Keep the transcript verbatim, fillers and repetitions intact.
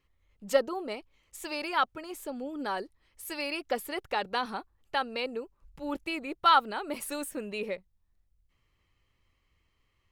ਜਦੋਂ ਮੈਂ ਸਵੇਰੇ ਆਪਣੇ ਸਮੂਹ ਨਾਲ ਸਵੇਰੇ ਕਸਰਤ ਕਰਦਾ ਹਾਂ ਤਾਂ ਮੈਨੂੰ ਪੂਰਤੀ ਦੀ ਭਾਵਨਾ ਮਹਿਸੂਸ ਹੁੰਦੀ ਹੈ।